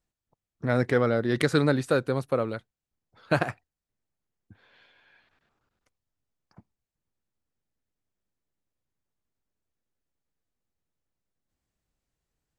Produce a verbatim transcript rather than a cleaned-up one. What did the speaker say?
Nada de qué hablar. Y hay que hacer una lista de temas para hablar.